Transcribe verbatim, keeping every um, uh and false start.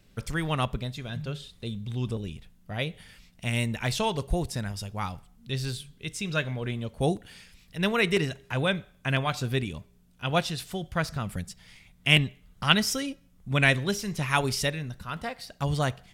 We're three one up against Juventus. They blew the lead, right? And I saw the quotes and I was like, wow, this is, it seems like a Mourinho quote. And then what I did is I went and I watched the video. I watched his full press conference. And honestly, when I listened to how he said it in the context, I was like,